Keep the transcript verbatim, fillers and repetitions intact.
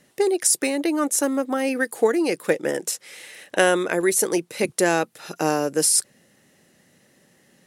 been expanding on some of my recording equipment. Um, I recently picked up uh, the